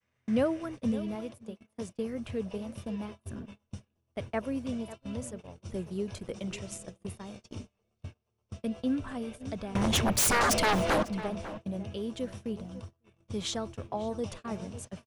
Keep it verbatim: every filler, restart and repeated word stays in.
No one in the United States has dared to advance the maxim that everything is permissible with a view to the interests of society. An impious adage which seems to have been invented in an age of freedom to shelter all the tyrants of